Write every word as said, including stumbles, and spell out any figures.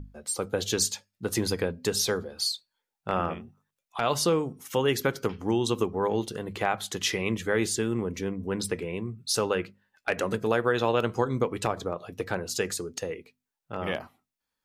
That's like that's just that seems like a disservice. Um, mm-hmm. I also fully expect the rules of the world in Caps to change very soon when June wins the game. So like I don't think the library is all that important, but we talked about like the kind of stakes it would take. Um, yeah.